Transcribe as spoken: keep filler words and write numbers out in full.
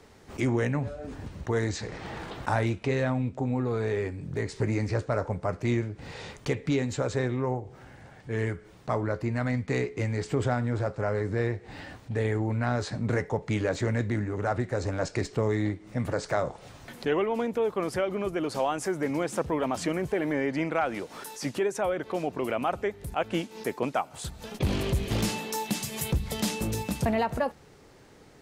Y bueno, pues ahí queda un cúmulo de, de experiencias para compartir, que pienso hacerlo eh, paulatinamente en estos años a través de, de unas recopilaciones bibliográficas en las que estoy enfrascado. Llegó el momento de conocer algunos de los avances de nuestra programación en Telemedellín Radio. Si quieres saber cómo programarte, aquí te contamos. Bueno, la pro